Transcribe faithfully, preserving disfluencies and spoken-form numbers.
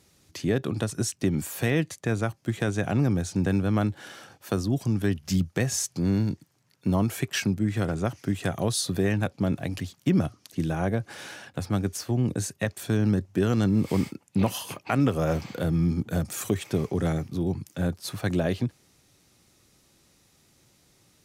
Und das ist dem Feld der Sachbücher sehr angemessen, denn wenn man versuchen will, die besten Non-Fiction-Bücher oder Sachbücher auszuwählen, hat man eigentlich immer die Lage, dass man gezwungen ist, Äpfel mit Birnen und noch andere ähm, äh, Früchte oder so äh, zu vergleichen.